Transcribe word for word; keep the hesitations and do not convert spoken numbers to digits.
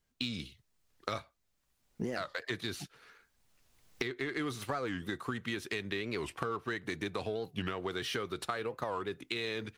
E. Uh, yeah. Uh, it just, it, it, it was probably the creepiest ending. It was perfect. They did the whole, you know, where they showed the title card at the end.